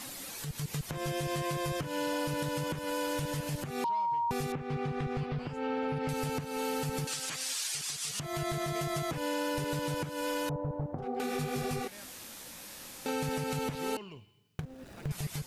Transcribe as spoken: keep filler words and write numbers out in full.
Jolo.